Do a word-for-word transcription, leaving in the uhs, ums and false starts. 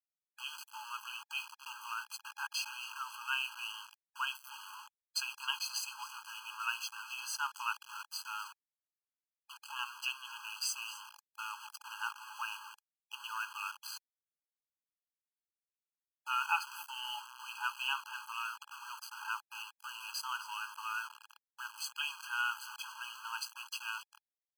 If all the big keywords that actually overlay the waveform, so you can actually see what you're doing in relation, and these are sample accurate, so you can genuinely see uh, what's going to happen when in your envelopes. Uh, as before, we have the amp envelope, and we also have the linear side of our envelope. We have the spleen curves, which are a really nice feature.